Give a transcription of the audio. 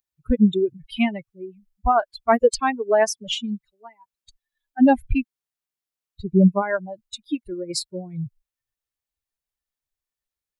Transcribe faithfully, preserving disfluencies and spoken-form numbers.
I couldn't do it mechanically, but by the time the last machine collapsed, enough people to the environment to keep the race going.